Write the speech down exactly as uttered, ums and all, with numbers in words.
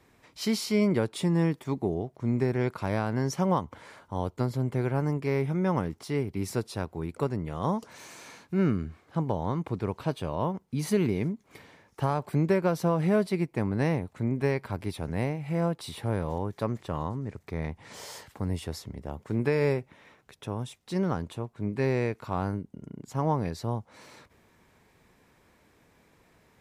씨씨인 여친을 두고 군대를 가야 하는 상황, 어, 어떤 선택을 하는 게 현명할지 리서치하고 있거든요. 음, 한번 보도록 하죠. 이슬님, 다 군대 가서 헤어지기 때문에 군대 가기 전에 헤어지셔요. 점점 이렇게 보내주셨습니다. 군대, 그쵸, 쉽지는 않죠. 군대 간 상황에서